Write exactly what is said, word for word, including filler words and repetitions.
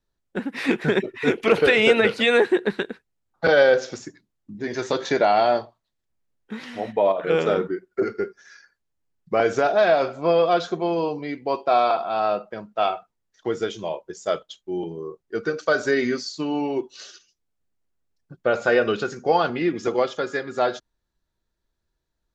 Proteína aqui, né? É, tipo assim, gente, é só tirar, vambora, Ah, sabe? Mas é, é, vou- acho que eu vou me botar a tentar coisas novas, sabe? Tipo, eu tento fazer isso para sair à noite. Assim, com amigos, eu gosto de fazer amizade